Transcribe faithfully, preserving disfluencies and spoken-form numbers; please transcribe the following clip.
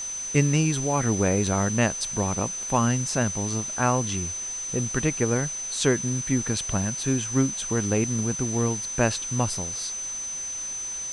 In these waterways our nets brought up fine samples of algae, in particular certain fucus plants whose roots were laden with the world's best mussels.